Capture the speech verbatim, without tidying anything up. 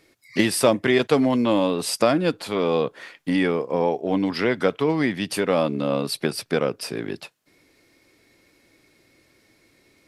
И сам при этом он, э, станет, э, и, э, он уже готовый ветеран, э, спецоперации ведь.